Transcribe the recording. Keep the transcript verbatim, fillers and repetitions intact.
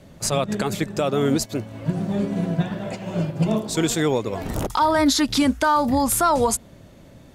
Сағат конфликтті адам емеспін. Сөйлесуге болады ғой. Ал әнші Кентал болса,